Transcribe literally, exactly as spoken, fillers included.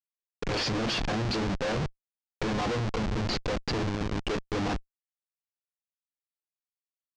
There's much hands in there, and I don't think it's better when you get your money.